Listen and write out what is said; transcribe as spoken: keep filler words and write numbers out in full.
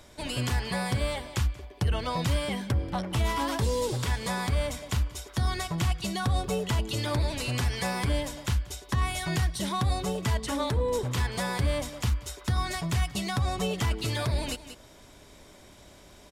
Me, nah, nah, yeah. You don't know me, oh yeah. Ooh, nah, nah, yeah. Don't act like you know me, like you know me, nah, nah, yeah. I am not your homie, not your homie, nah, nah, yeah. Don't act like you know me, like you know me.